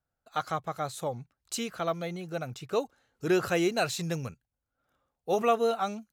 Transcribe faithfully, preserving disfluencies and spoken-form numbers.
आखा-फाखा सम थि खालामनायनि गोनांथिखौ रोखायै नारसिनदोंमोन, अब्लाबो आं